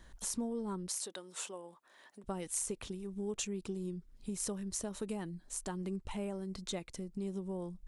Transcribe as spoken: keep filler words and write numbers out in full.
A small lamp stood on the floor, and by its sickly, watery gleam he saw himself again, standing pale and dejected near the wall.